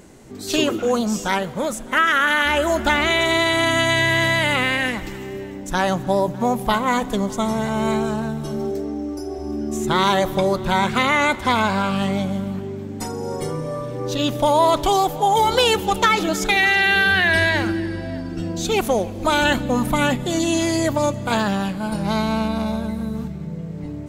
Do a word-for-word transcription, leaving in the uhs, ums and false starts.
Chipuimpai husai utai sai hộp một phá tình xa sai phụ thả hát thai chỉ phụ thu phụ mi phụ tay dù xa chỉ phụ mai hồn phá hi vô ta